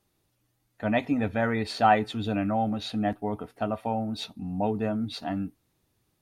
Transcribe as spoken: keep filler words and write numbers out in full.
Connecting the various sites was an enormous network of telephones, modems, and